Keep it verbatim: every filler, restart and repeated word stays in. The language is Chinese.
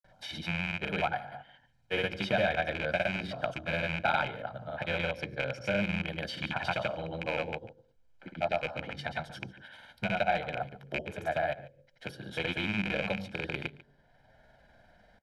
齐心对外。所以接下来这个三小猪跟大野狼，还有这个森林里面的其他小动物都比较和平相处。那大野狼也不会再就是随意的攻击这些